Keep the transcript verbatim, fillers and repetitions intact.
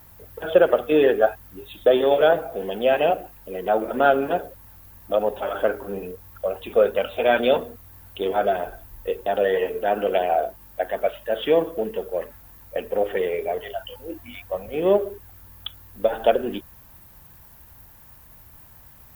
Va a ser a partir de las dieciséis horas de mañana, en el aula magna. Vamos a trabajar con, con los chicos de tercer año, que van a estar eh, dando la, la capacitación junto con el profe Gabriel Antonucci y conmigo. Va a estar dirigido